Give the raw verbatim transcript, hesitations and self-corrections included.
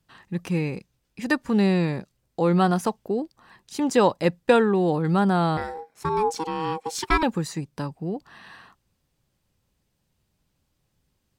이렇게 휴대폰을 얼마나 썼고 심지어 앱별로 얼마나 썼는지를 시간을 볼 수 있다고.